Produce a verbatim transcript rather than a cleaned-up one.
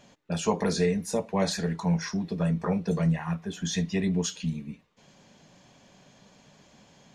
La sua presenza può essere riconosciuta da impronte bagnate sui sentieri boschivi.